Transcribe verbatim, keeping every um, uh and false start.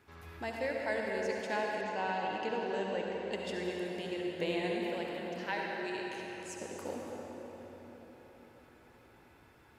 My favorite part of the music track is that you get to live like a dream of being in a band for like an entire week. It's really cool.